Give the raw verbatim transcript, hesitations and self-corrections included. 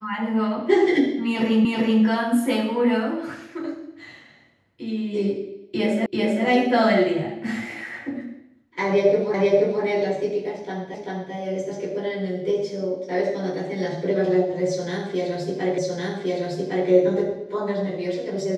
algo, mi, mi rincón seguro y, y, estar, y estar ahí todo el día. Habría que, habría que poner las típicas pantallas, pantallas estas que ponen en el techo, ¿sabes? Cuando te hacen las pruebas, las resonancias o así para que, resonancias, o así, para que no te pongas nervioso, que no sea